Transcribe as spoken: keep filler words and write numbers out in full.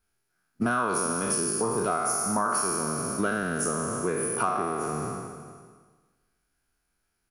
Maoism mixes orthodox Marxism, Leninism with populism.